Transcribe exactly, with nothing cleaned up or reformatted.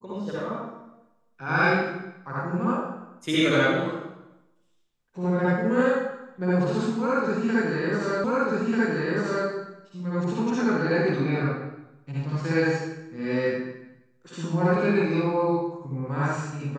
¿Cómo se llama? Ay, Akuma. Sí, con Akuma. Con Akuma me gustó su muerte, fíjate, o sea, muerte, fíjate, o sea, me gustó mucho la pelea que tuvieron. Entonces, eh, su muerte le dio como más